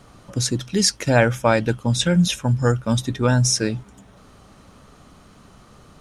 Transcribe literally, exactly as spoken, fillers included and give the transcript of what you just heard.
Opposite, please clarify the concerns from her constituency.